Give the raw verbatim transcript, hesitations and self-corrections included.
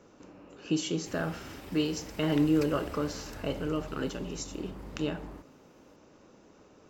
history stuff based, and I knew a lot because I had a lot of knowledge on history. Yeah.